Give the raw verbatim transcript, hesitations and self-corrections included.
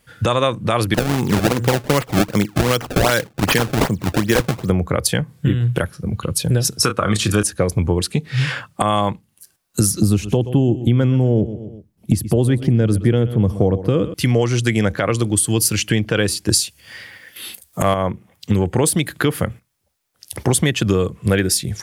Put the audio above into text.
Да, да, да, да, разбирам. Не говорим по това. Ами, това е причината да съм против директната демокрация mm. и пряката демокрация. Да. След това, мисля, че двете се казват на български. А, защото именно използвайки неразбирането на хората, ти можеш да ги накараш да гласуват срещу интересите си. А, но въпросът ми какъв е? Въпросът ми е, че да, нали, да си